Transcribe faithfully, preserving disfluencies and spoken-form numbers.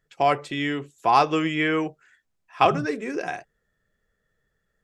talk to you, follow you. How do they do that?